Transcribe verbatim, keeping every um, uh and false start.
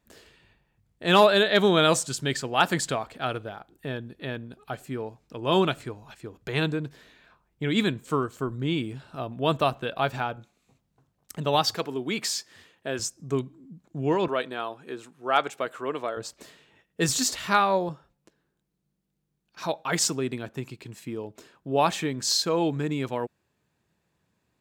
And, all, and everyone else just makes a laughingstock out of that. And and I feel alone. I feel I feel abandoned. You know, even for, for me, um, one thought that I've had in the last couple of weeks as the world right now is ravaged by coronavirus is just how how isolating I think it can feel watching so many of our